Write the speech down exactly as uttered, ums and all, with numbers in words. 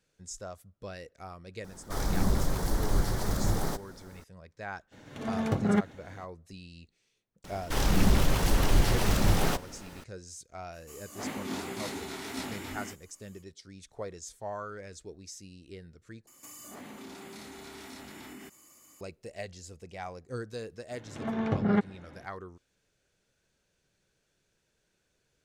and stuff, but um, again, it's not a galaxy or boards or anything like that. Um, they talked about how the uh, galaxy, because uh, at this point the Republic maybe hasn't extended its reach quite as far as what we see in the prequel, like the edges of the galaxy or the the edges of the Republic, and, you know, the outer